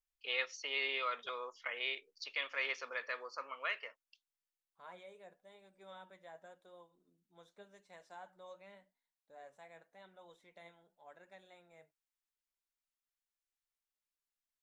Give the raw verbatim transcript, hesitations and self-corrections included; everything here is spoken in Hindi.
केएफसी और जो फ्राई चिकन फ्राई ये सब रहता है वो सब मंगवाए क्या? हाँ यही करते हैं, क्योंकि वहाँ पे ज़्यादा तो मुश्किल से छः सात लोग हैं, तो ऐसा करते हैं हम लोग उसी टाइम ऑर्डर कर लेंगे।